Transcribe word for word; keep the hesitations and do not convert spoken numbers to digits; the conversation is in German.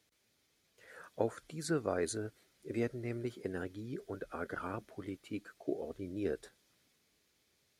Auf diese Weise werden nämlich Energie- und Agrarpolitik koordiniert.